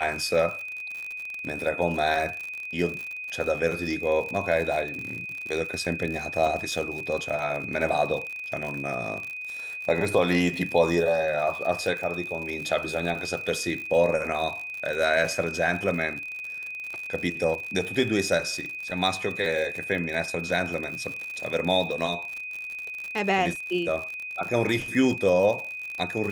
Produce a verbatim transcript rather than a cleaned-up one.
mentre con me io, cioè davvero ti dico, ok dai, vedo che sei impegnata, ti saluto, cioè me ne vado, cioè non... Perché sto lì tipo a dire, a, a cercare di convincere, bisogna anche sapersi porre, no? Ed essere gentleman, capito? Da tutti e due i sessi, sia maschio che, che femmina, essere gentleman, cioè, aver modo, no? Eh beh, sì. Anche un rifiuto, anche un